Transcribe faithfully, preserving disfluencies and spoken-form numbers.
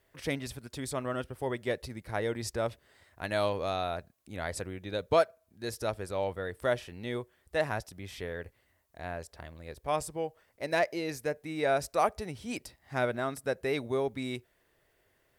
changes for the Tucson runners before we get to the Coyote stuff. I know, uh, you know, I said we would do that, but this stuff is all very fresh and new that has to be shared as timely as possible. And that is that the uh, Stockton Heat have announced that they will be